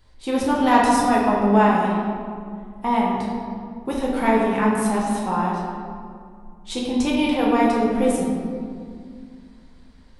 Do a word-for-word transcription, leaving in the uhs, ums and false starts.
She was not allowed to smoke on the way, and, with her craving unsatisfied, she continued her way to the prison.